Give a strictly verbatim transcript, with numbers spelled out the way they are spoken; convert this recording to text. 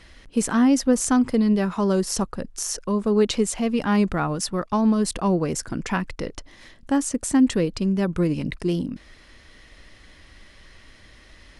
His eyes were sunken in their hollow sockets, over which his heavy eyebrows were almost always contracted, thus accentuating their brilliant gleam.